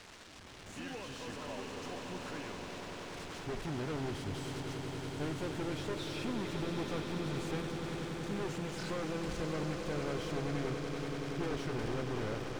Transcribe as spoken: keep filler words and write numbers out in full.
Topumları alıyorsunuz. Evet arkadaşlar, şimdiki bomba taktiğimiz ise biliyorsunuz şu anda insanlar miktar var, söyleniyor. Ya şuraya ya buraya.